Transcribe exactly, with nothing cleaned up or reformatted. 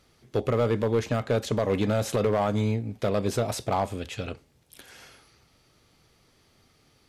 poprvé vybavuješ nějaké třeba rodinné sledování televize a zpráv večer?